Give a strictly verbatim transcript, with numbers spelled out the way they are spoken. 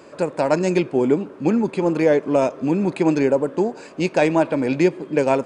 തടഞ്ഞെങ്കിൽ പോലും മുൻ മുഖ്യമന്ത്രിയായിട്ടുള്ള മുൻ മുഖ്യമന്ത്രി ഇടപെട്ടു. ഈ കൈമാറ്റം എൽ ഡി എഫിൻ്റെ കാലത്ത്